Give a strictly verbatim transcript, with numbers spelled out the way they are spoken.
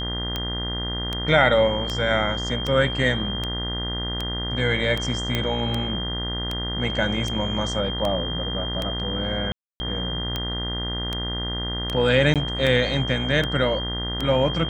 Claro, o sea, siento de que debería existir un mecanismos más adecuados, ¿verdad? Para poder, eh, poder en- eh, entender, pero lo otro